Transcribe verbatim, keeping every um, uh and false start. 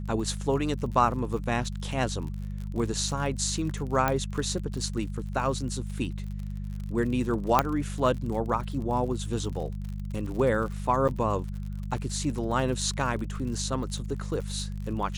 I was floating at the bottom of a vast chasm, where the sides seemed to rise precipitously for thousands of feet, where neither watery flood nor rocky wall was visible, and where, far above, I could see the line of sky between the summits of the cliffs and watch